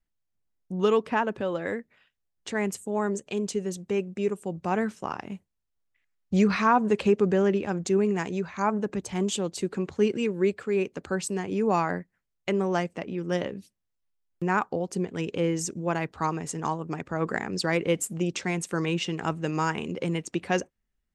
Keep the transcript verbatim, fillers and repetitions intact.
little caterpillar transforms into this big, beautiful butterfly. You have the capability of doing that. You have the potential to completely recreate the person that you are in the life that you live. And that ultimately is what I promise in all of my programs, right? It's the transformation of the mind. And it's because